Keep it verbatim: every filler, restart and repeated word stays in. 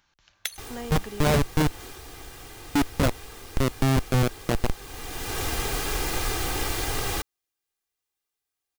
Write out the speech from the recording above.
на игре.